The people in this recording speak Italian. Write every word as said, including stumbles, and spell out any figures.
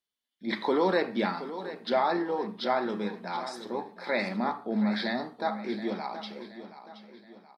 Il colore è bianco, giallo, giallo verdastro, crema o magenta e violaceo.